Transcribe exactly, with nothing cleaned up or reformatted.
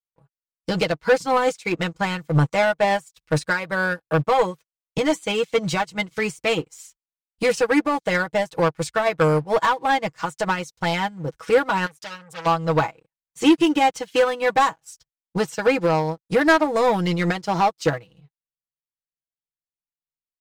You'll get a personalized treatment plan from a therapist, prescriber, or both in a safe and judgment-free space. Your Cerebral therapist or prescriber will outline a customized plan with clear milestones along the way, so you can get to feeling your best. With Cerebral, you're not alone in your mental health journey.